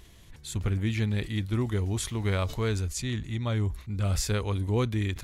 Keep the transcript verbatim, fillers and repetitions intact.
su predviđene i druge usluge, a koje za cilj imaju da se odgodi